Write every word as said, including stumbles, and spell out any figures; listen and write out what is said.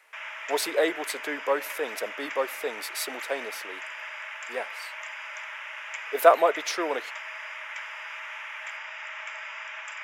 Was he able to do both things and be both things simultaneously? Yes. If that might be true on a